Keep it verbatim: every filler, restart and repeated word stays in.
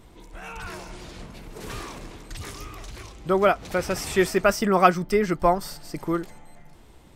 Donc voilà, enfin, ça, je sais pas s'ils l'ont rajouté, je pense, c'est cool.